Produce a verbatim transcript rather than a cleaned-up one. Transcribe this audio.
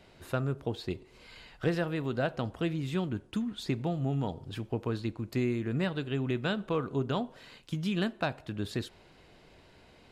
Le fameux procès. Réservez vos dates en prévision de tous ces bons moments. Je vous propose d'écouter le maire de Gréoux-les-Bains, Paul Audan, qui dit l'impact de ces